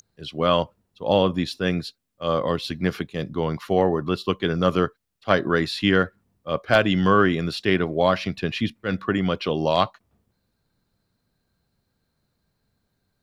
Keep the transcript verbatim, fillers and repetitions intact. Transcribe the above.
as well. So all of these things uh, are significant going forward. Let's look at another tight race here. Uh, Patty Murray in the state of Washington. She's been pretty much a lock.